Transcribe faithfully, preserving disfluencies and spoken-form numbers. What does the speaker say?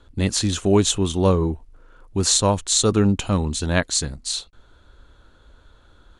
Nancy's voice was low, with soft southern tones and accents.